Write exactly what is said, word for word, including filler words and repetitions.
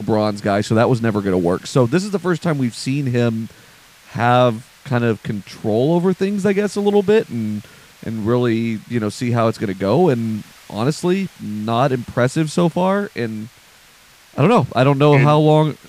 bronze guy, so that was never going to work. So this is the first time we've seen him have kind of control over things, I guess, a little bit, and and really, you know, see how it's going to go. And honestly, not impressive so far. And I don't know. I don't know and, how long.